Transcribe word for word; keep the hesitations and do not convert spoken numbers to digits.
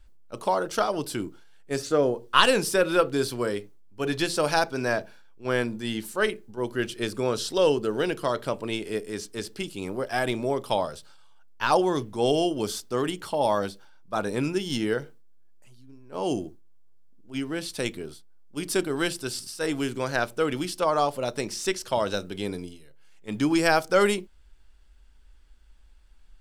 a car to travel to. And so I didn't set it up this way, but it just so happened that when the freight brokerage is going slow, the rent-a-car company is, is, is peaking, and we're adding more cars. Our goal was thirty cars by the end of the year, and you know we risk takers. We took a risk to say we was going to have thirty. We started off with, I think, six cars at the beginning of the year. And do we have thirty?